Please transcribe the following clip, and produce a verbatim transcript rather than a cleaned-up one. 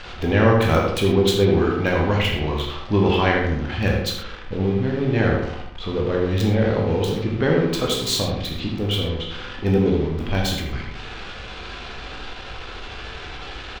The narrow cut through which they were now rushing was a little higher than their heads, and was very narrow, so that by raising their elbows they could barely touch the side to keep themselves in the middle of the passageway.